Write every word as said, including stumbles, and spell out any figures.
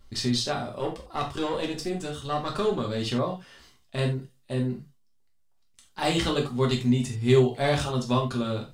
Ik zoiets, nou, op april eenentwintig, laat maar komen, weet je wel. En, en eigenlijk word ik niet heel erg aan het wankelen